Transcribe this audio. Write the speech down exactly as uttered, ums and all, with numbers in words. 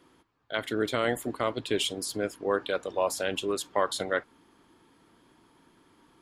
After retiring from competition, Smith worked at the Los Angeles Parks and Recreation.